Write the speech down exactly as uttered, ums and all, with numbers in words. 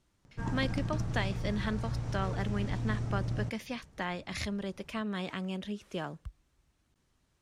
Mae gwybodaeth yn hanfodol er mwyn adnabod bygythiadau a chymryd y camau angenrheidiol.